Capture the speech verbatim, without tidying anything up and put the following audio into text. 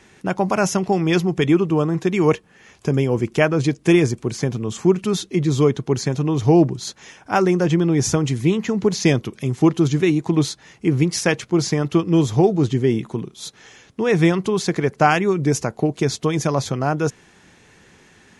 na comparação com o mesmo período do ano anterior. Também houve quedas de treze por cento nos furtos e dezoito por cento nos roubos, além da diminuição de vinte e um por cento em furtos de veículos e vinte e sete por cento nos roubos de veículos. No evento, o secretário destacou questões relacionadas